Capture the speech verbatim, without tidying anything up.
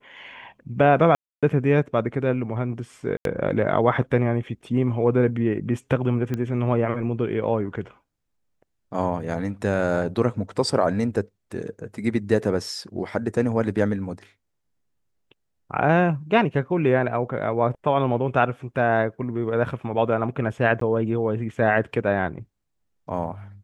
ب- ببعت الداتا ديت بعد كده لمهندس آه، ل- او واحد تاني يعني في التيم، هو ده اللي بي- بيستخدم الداتا ديت ان هو يعمل موديل اي اي وكده. اه يعني انت دورك مقتصر على ان انت ت- تجيب الداتا بس، وحد تاني هو اللي بيعمل الموديل. آه يعني ككل يعني، او ك... أو طبعا الموضوع انت عارف انت كله بيبقى داخل في مع بعضه يعني، أنا ممكن اساعد، هو يجي هو يجي يساعد كده يعني. اه